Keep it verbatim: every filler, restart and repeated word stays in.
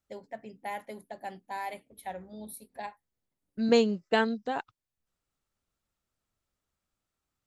¿Te gusta pintar? ¿Te gusta cantar? ¿Escuchar música? Me encanta